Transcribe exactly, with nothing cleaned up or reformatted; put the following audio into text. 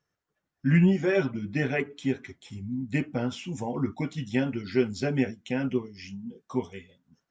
L'univers de Derek Kirk Kim dépeint souvent le quotidien de jeunes Américains d'origine coréenne.